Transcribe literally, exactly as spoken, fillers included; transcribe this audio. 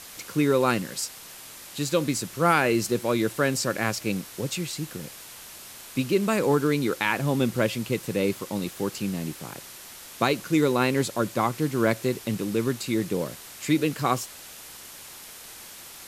clear aligners. Just don't be surprised if all your friends start asking, what's your secret? Begin by ordering your at-home impression kit today for only fourteen ninety-five. Byte clear aligners are doctor-directed and delivered to your door. Treatment costs